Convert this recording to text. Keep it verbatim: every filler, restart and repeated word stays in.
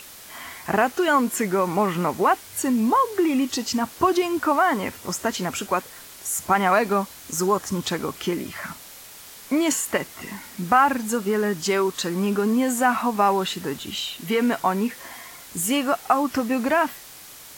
Ratujący go możnowładcy mogli liczyć na podziękowanie w postaci na przykład wspaniałego złotniczego kielicha. Niestety, bardzo wiele dzieł Czerniego nie zachowało się do dziś. Wiemy o nich z jego autobiografii.